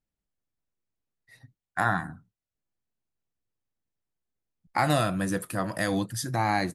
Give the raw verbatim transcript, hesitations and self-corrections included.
Ah, ah, não, mas é porque é uma- é outra cidade,